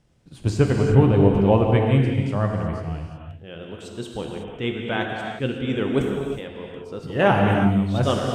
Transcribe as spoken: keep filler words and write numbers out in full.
specifically who they will, but all the big names he thinks are going to be signed. Yeah, it looks at this point like David Back is going to be there with Campo, but that's a yeah, I mean,